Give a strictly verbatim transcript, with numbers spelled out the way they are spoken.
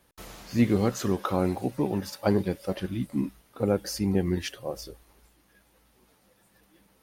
Sie gehört zur Lokalen Gruppe und ist eine der Satellitengalaxien der Milchstraße.